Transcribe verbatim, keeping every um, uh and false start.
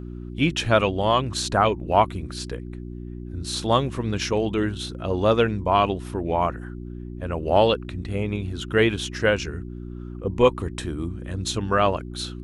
Each had a long, stout walking stick, and slung from the shoulders a leathern bottle for water, and a wallet containing his greatest treasure, a book or two, and some relics.